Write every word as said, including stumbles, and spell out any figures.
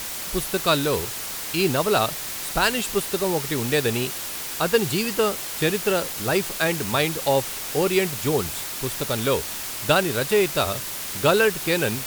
పుస్తకాల్లో ఈ నవల స్పానిష్ పుస్తకం ఒకటి ఉండేదని, అతని జీవిత చరిత్ర life and mind of orient Jones పుస్తకంలో దాని రచయిత గలర్డ్ కెనన్